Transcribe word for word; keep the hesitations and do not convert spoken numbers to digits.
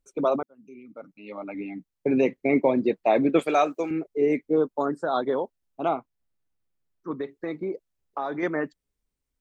उसके बाद में कंटिन्यू करते हैं ये वाला गेम, फिर देखते हैं कौन जीतता है। अभी तो फिलहाल तुम एक पॉइंट से आगे हो, है ना? तो देखते हैं कि आगे मैच